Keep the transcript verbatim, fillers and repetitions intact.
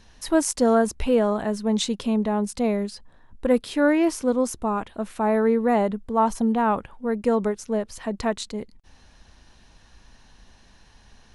It was still as pale as when she came downstairs, but a curious little spot of fiery red blossomed out where Gilbert's lips had touched it.